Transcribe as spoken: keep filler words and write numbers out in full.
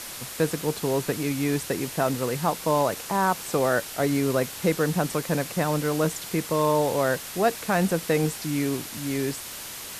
physical tools that you use that you've found really helpful, like apps, or are you like paper and pencil kind of calendar list people, or what kinds of things do you use